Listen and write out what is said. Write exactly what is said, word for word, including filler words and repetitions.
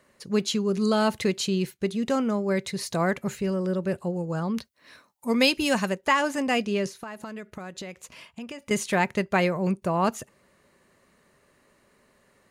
which you would love to achieve, but you don't know where to start or feel a little bit overwhelmed. Or maybe you have a thousand ideas, five hundred projects, and get distracted by your own thoughts.